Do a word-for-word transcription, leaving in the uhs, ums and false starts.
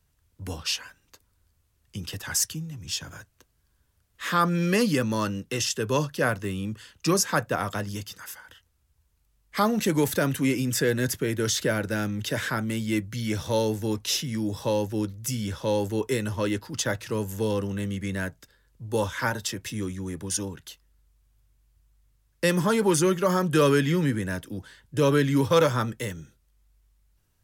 باشند. این که تسکین نمی شود. همه من اشتباه کرده ایم جز حداقل یک نفر. همون که گفتم توی اینترنت پیداش کردم که همه بی ها و کیو ها و دی ها و ان های کوچک را وارونه می بیند با هرچه پی و یو بزرگ. ام های بزرگ را هم دابلیو می بیند او، دابلیو ها را هم ام.